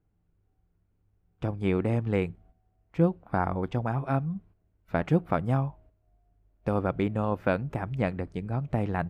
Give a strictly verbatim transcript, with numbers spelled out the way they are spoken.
Trong nhiều đêm liền, rút vào trong áo ấm và rút vào nhau, tôi và Pino vẫn cảm nhận được những ngón tay lạnh